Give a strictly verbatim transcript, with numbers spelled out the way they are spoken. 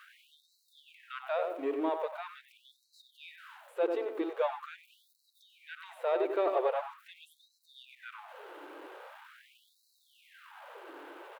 ನಟ ನಿರ್ಮಾಪಕ ಸಚಿನ್ ಪಿಲ್ಗಾಂವ್ಕರ್, ನಟಿ ಸಾರಿಕಾ ಅವರ